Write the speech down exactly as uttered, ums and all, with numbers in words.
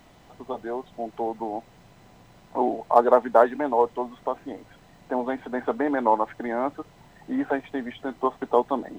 graças a Deus, com todo o, a gravidade menor de todos os pacientes. Temos uma incidência bem menor nas crianças, e isso a gente tem visto dentro do hospital também.